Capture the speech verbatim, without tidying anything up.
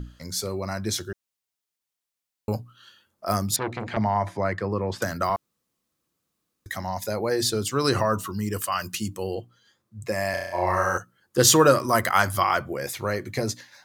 And so when I disagree, um, so it can come off like a little standoff, come off that way. So it's really hard for me to find people that are that sort of like I vibe with, right? Because